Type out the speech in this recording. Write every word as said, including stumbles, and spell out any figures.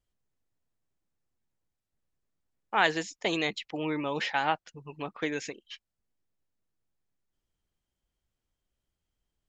Ah, às vezes tem, né? Tipo, um irmão chato, alguma coisa assim.